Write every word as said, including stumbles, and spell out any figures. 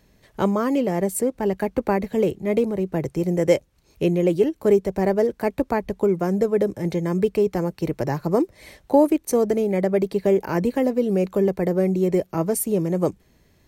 அம்மாநில அரசு பல கட்டுப்பாடுகளை நடைமுறைப்படுத்தியிருந்தது. இந்நிலையில் குறித்த பரவல் கட்டுப்பாட்டுக்குள் வந்துவிடும் என்ற நம்பிக்கை தமக்கு இருப்பதாகவும் கோவிட் சோதனை நடவடிக்கைகள் அதிகளவில் மேற்கொள்ளப்பட வேண்டியது அவசியம் எனவும்